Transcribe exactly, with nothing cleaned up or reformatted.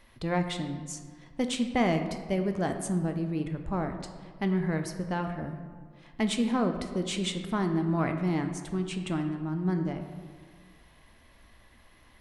directions, that she begged they would let somebody read her part and rehearse without her, and she hoped that she should find them more advanced when she joined them on Monday.